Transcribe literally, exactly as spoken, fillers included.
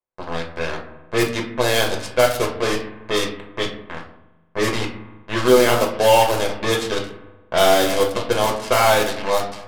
something like that. Basically plant and stack those big, big, big, maybe you're really on the ball and ambitious, uh, you know, something outside and you want